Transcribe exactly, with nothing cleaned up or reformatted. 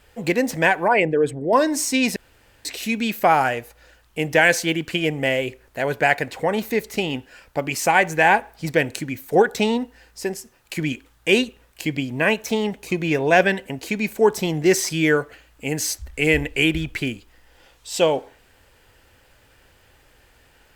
Get into Matt Ryan. There was one season, Q B five in Dynasty A D P in May. That was back in twenty fifteen. But besides that, he's been Q B fourteen since Q B eight, Q B nineteen, Q B eleven, and Q B fourteen this year in in A D P. So